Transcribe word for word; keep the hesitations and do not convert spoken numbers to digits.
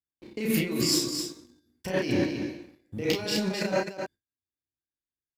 if use. thirty. Declaration by the